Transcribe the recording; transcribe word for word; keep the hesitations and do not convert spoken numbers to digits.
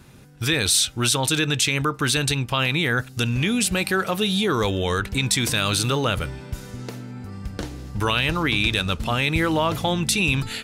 This resulted in the chamber presenting Pioneer the Newsmaker of the Year award in two thousand eleven. Brian Reed and the Pioneer Log Home team